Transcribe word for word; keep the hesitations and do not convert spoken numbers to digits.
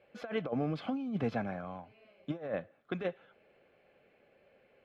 살이 넘으면 성인이 되잖아요. 예. 근데